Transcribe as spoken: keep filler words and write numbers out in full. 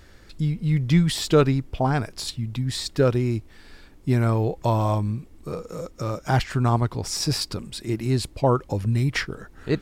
you, you do study planets. You do study, you know, um, uh, uh, astronomical systems. It is part of nature. It